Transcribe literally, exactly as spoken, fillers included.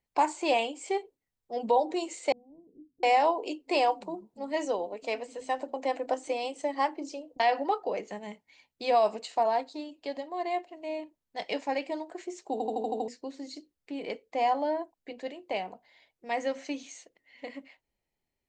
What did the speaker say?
paciência, um bom pincel e tempo no Resolva. Que aí você senta com tempo e paciência, rapidinho, dá alguma coisa, né? E ó, vou te falar que, que eu demorei a aprender. Né? Eu falei que eu nunca fiz curso, fiz curso de pi- tela, pintura em tela. Mas eu fiz.